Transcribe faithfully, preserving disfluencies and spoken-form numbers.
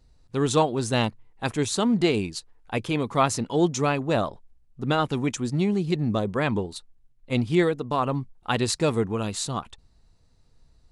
The result was that, after some days, I came across an old dry well, the mouth of which was nearly hidden by brambles, and here at the bottom I discovered what I sought.